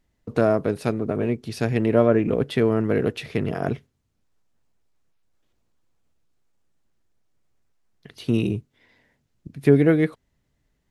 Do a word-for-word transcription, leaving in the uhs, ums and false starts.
Estaba pensando también en quizás en ir a Bariloche, weón, Bariloche es genial. Sí, yo creo que